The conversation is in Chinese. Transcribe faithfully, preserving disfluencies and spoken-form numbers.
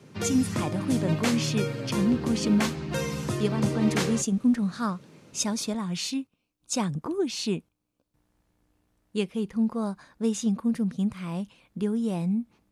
精彩的绘本故事、成语故事吗？别忘了关注微信公众号小雪老师讲故事，也可以通过微信公众平台留言